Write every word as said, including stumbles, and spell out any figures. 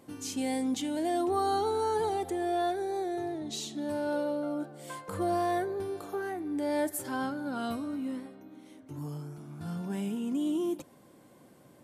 牵住了我的手，宽宽的草原，我为你